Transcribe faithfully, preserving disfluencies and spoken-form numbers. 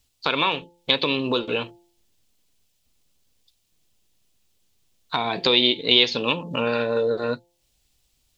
फरमाऊं या तुम बोल रहे हो? हाँ तो ये ये सुनो।